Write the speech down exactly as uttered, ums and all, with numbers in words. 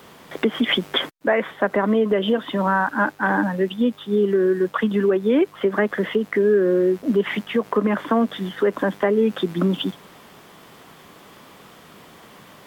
spécifique. Bah, ça permet d'agir sur un, un, un levier qui est le, le prix du loyer. C'est vrai que le fait que euh, des futurs commerçants qui souhaitent s'installer, qui bénéficient